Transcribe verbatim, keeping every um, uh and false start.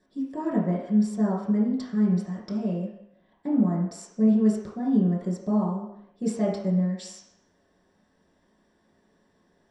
He thought of it himself many times that day, and once, when he was playing with his ball, he said to the nurse,